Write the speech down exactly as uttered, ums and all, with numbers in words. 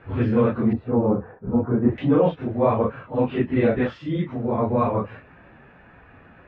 président de la commission euh, donc, des finances, pouvoir euh, enquêter à Bercy, pouvoir avoir... Euh,